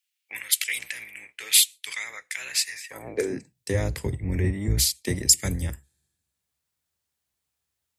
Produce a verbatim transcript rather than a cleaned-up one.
Unos treinta minutos duraba cada sesión del Teatro y Muderíos de España.